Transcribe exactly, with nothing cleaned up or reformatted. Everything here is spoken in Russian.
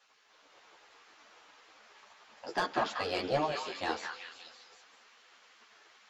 Да то, что я делаю сейчас.